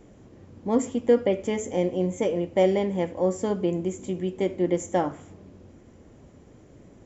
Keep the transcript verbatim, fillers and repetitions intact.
mosquito patches and insect repellent have also been distributed to the staff